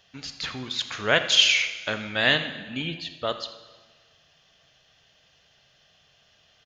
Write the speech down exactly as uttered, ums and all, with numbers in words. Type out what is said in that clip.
And to scratch a man need but